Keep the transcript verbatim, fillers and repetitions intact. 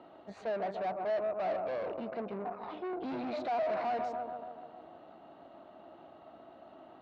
the same as rough rope, but uh, you can do easy stuff or hard stuff.